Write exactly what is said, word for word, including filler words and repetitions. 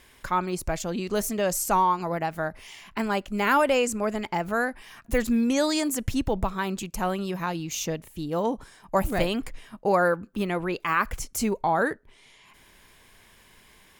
comedy special, you listen to a song or whatever. And like nowadays more than ever, there's millions of people behind you telling you how you should feel or think right. or, you know, react to art.